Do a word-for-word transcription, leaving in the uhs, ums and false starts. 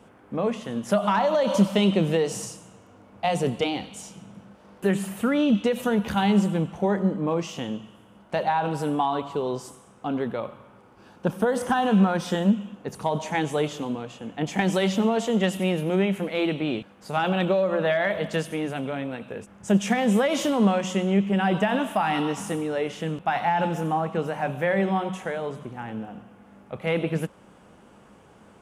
motion. So I like to think of this as a dance. There's three different kinds of important motion that atoms and molecules undergo. The first kind of motion, it's called translational motion. And translational motion just means moving from A to B. So if I'm going to go over there, it just means I'm going like this. So translational motion you can identify in this simulation by atoms and molecules that have very long trails behind them. Okay? Because the